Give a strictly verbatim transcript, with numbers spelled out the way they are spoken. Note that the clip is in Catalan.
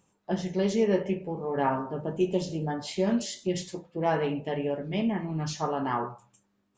Església de tipus rural, de petites dimensions i estructurada interiorment en una sola nau.